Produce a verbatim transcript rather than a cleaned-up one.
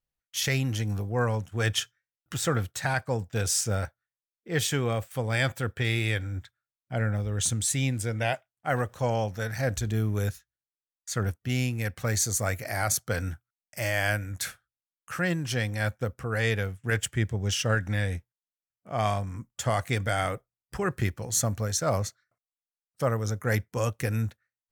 Changing the World, which sort of tackled this uh, issue of philanthropy. And I don't know, there were some scenes in that I recall that had to do with sort of being at places like Aspen and cringing at the parade of rich people with Chardonnay um, talking about poor people someplace else. Thought it was a great book. And